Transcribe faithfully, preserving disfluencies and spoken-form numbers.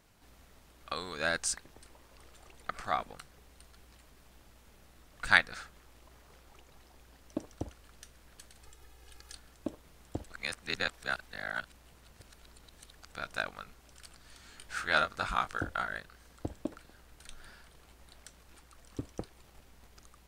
Oh, that's a problem. Kind of. I guess they did about there. About that one. Forgot about the hopper. Alright.